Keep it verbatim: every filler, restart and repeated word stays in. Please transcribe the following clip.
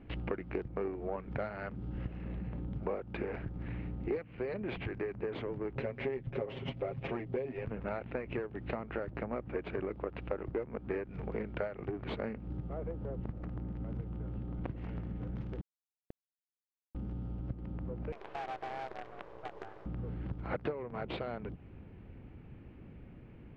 pretty good move one time. But uh, if the industry did this over the country, it'd cost us about three billion dollars, and I think every contract come up, they'd say, look what the federal government did, and we're entitled to do the same. I think that's right. I think that's right. I told him I'd sign it.